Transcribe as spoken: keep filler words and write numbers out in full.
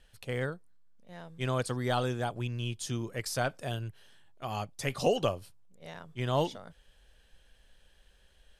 care. Yeah. You know, it's a reality that we need to accept and uh, take hold of. Yeah. You know? Sure.